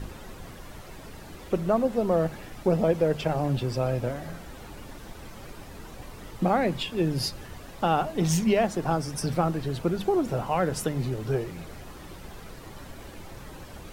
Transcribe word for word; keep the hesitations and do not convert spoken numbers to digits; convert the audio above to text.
But none of them are without their challenges either. Marriage is, uh, is yes, it has its advantages, but it's one of the hardest things you'll do.